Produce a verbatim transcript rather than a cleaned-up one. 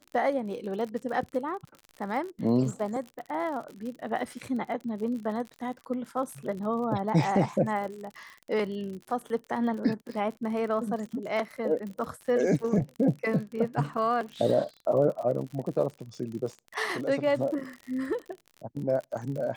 بقى يعني الولاد بتبقى بتلعب تمام، إمم. البنات بقى بيبقى بقى في خناقات ما بين البنات بتاعة كل فصل، اللي هو لأ إحنا ال الفصل بتاعنا الولاد بتاعتنا هي اللي وصلت للآخر، أنتم خسرتوا، كان بيبقى حوار. أنا أنا أنا ما كنتش أعرف التفاصيل دي، بس للأسف إحنا بجد. إحنا إحنا